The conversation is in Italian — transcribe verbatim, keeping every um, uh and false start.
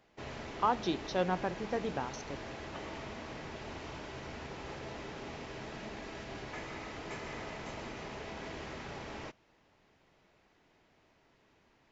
Oggi c'è una partita di basket.